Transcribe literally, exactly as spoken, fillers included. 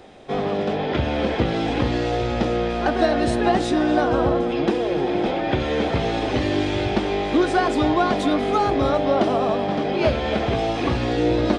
A very special love, whose eyes will watch you from above. Yeah.